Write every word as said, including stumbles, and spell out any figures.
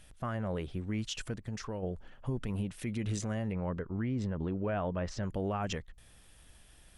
Finally, he reached for the control, hoping he'd figured his landing orbit reasonably well by simple logic.